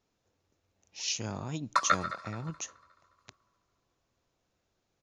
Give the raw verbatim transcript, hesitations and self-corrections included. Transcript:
Shall I jump out?